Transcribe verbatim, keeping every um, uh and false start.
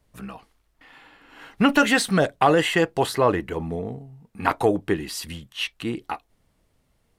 No takže jsme Aleše poslali domů, nakoupili svíčky a